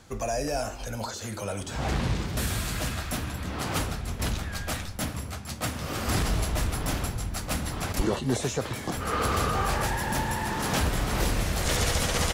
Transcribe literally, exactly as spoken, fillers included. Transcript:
Pero para ella tenemos que seguir con la lucha. Il ne s'échappe plus.